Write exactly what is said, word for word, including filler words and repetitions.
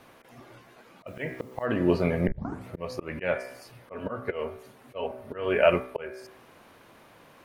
I think the party was in a new mood for most of the guests, but Mirko felt really out of place.